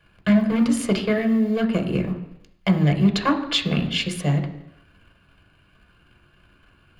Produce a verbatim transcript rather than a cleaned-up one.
I'm going to sit here and look at you and let you talk to me, she said.